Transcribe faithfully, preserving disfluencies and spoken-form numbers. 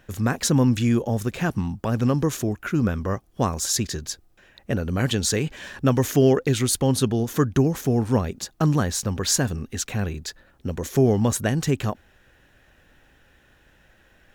of maximum view of the cabin by the number four crew member whilst seated. In an emergency, number four is responsible for door four right unless number seven is carried. Number four must then take up